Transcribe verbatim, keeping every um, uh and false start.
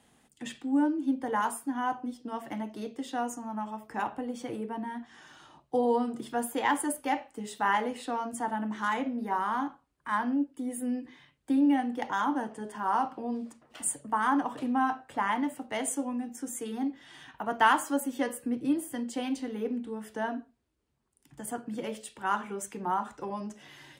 Spuren hinterlassen hat, nicht nur auf energetischer, sondern auch auf körperlicher Ebene. Und ich war sehr, sehr skeptisch, weil ich schon seit einem halben Jahr an diesen Dingen gearbeitet habe und es waren auch immer kleine Verbesserungen zu sehen. Aber das, was ich jetzt mit Instant Change erleben durfte, das hat mich echt sprachlos gemacht. Und